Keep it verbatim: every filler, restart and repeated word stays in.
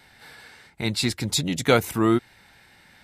And she's continued to go through.